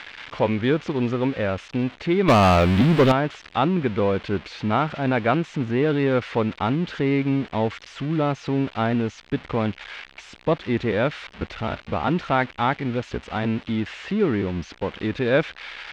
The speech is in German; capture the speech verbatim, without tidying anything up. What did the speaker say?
Kommen wir zu unserem ersten Thema. Wie bereits angedeutet, nach einer ganzen Serie von Anträgen auf Zulassung eines Bitcoin-Spot-E T F beantragt ARK Invest jetzt einen Ethereum-Spot-E T F.